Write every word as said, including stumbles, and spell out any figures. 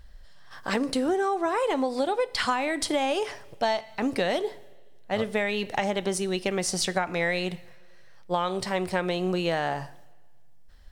I'm doing all right. I'm a little bit tired today, but I'm good. I had a very, I had a busy weekend. My sister got married. Long time coming. We, uh,